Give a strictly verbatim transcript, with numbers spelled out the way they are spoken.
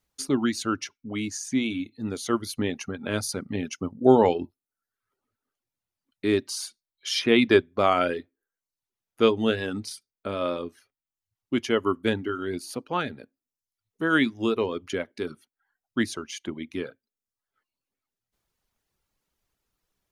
the research we see in the service management and asset management world, it's shaded by the lens of whichever vendor is supplying it. Very little objective research do we get.